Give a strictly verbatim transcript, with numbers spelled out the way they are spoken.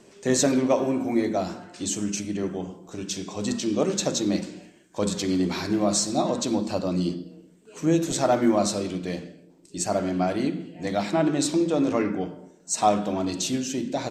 대제사장들과 온 공회가 예수를 죽이려고 그르칠 거짓 증거를 찾음에 거짓 증인이 많이 왔으나 얻지 못하더니 후에 두 사람이 와서 이르되 이 사람의 말이 내가 하나님의 성전을 헐고 사흘 동안에 지을 수 있다